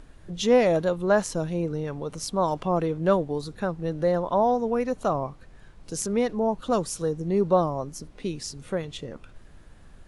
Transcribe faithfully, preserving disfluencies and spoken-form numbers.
Jed of Lesser Helium with a small party of nobles accompanied them all the way to Thark to cement more closely the new bonds of peace and friendship.